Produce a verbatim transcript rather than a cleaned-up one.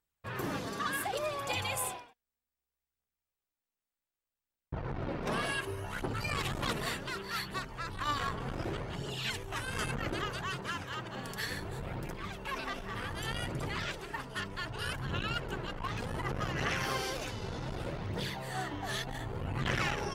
I'll save you, Dennis!